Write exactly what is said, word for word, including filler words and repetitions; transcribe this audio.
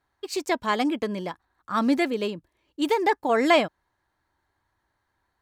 പ്രതീക്ഷിച്ച ഫലം കിട്ടുന്നില്ല, അമിതവിലയും. ഇതെന്താ കൊള്ളയോ?